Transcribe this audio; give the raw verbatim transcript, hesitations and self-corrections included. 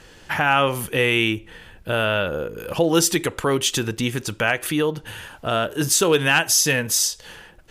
have a uh, holistic approach to the defensive backfield. Uh, and so in that sense,